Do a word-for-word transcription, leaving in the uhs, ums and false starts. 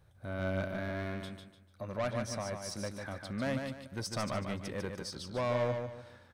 Uh, and on the right hand side, select how to make. This time I'm going to edit this as well.